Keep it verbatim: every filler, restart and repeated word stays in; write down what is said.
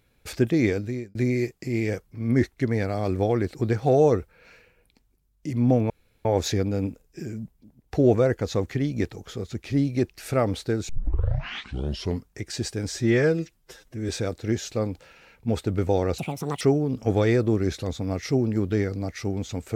Efter det, det, det är mycket mer allvarligt och det har i många avseenden påverkats av kriget också. Alltså kriget framställs som existentiellt, det vill säga att Ryssland måste bevara sig som nation. Och vad är då Ryssland som nation? Jo, det är en nation som